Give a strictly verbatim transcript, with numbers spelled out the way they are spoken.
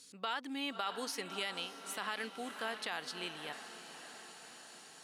بعد میں بابو سندھیا نے سہارنپور کا چارج لے لیا۔